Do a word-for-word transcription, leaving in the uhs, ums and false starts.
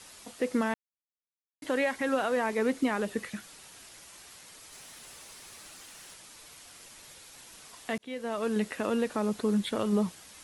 اتفق معاك. طريقة حلوة قوي عجبتني على فكرة. اكيد هقولك هقولك على طول ان شاء الله.